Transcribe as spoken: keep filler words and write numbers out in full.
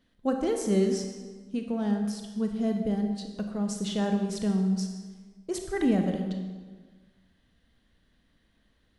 What this is, he glanced, with head bent across the shadowy stones, is pretty evident.